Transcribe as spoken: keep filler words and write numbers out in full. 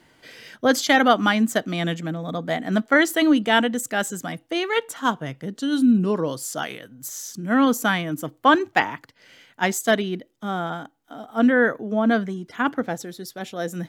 Let's chat about mindset management a little bit. And the first thing we got to discuss is my favorite topic. It is neuroscience. Neuroscience, a fun fact. I studied uh, uh, under one of the top professors who specialize in the